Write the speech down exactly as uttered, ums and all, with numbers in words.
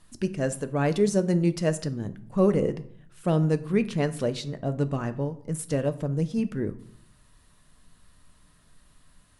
It's because the writers of the New Testament quoted from the Greek translation of the Bible instead of from the Hebrew.